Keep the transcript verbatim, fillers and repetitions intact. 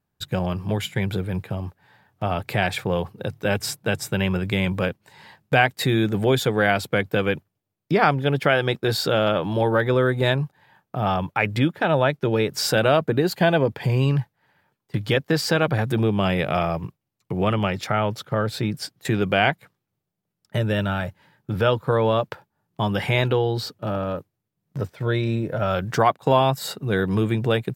going, more streams of income, uh, cash flow. That, that's that's the name of the game. But back to the voiceover aspect of it, yeah, I'm going to try to make this uh, more regular again. Um, I do kind of like the way it's set up. It is kind of a pain to get this set up. I have to move my um, one of my child's car seats to the back, and then I Velcro up on the handles uh, the three uh, drop cloths. They're moving blankets